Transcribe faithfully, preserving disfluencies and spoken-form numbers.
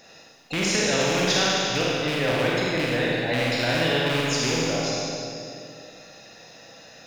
Diese Errungenschaft wird in der heutigen Welt eine kleine Revolution darstellen.